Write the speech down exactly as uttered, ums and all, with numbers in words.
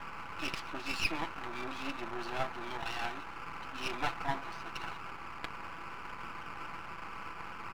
Exposition au Musée des Beaux-Arts de Montréal qui est marquante de cette art.